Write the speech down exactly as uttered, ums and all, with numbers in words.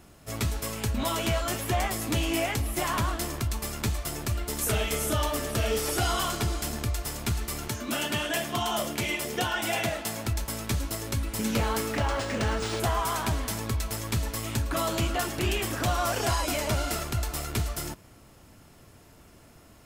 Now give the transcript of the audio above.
Моє лице сміється. Цей сон, цей сон мене не покидає. Яка краса, коли там підгорає.